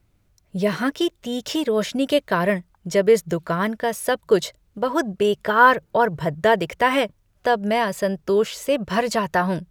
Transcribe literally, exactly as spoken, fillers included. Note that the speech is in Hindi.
यहाँ की तीखी रोशनी के कारण जब इस दुकान का सब कुछ बहुत बेकार और भद्दा दिखता है तब मैं असंतोष से भर जाता हूँ।